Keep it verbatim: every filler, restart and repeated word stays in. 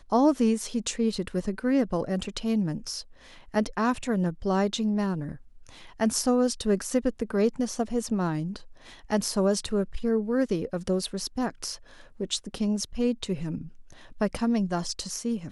All these he treated with agreeable entertainments, and after an obliging manner, and so as to exhibit the greatness of his mind, and so as to appear worthy of those respects which the kings paid to him, by coming thus to see him.